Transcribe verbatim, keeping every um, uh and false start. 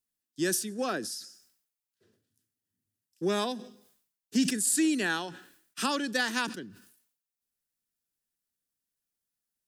Yes, he was. Well, he can see now. How did that happen?